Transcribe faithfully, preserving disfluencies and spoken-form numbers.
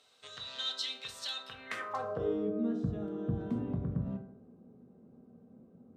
Nothing can stop me if I gave my shot.